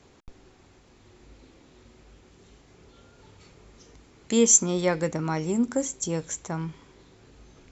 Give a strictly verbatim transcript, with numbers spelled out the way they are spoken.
песня ягода малинка с текстом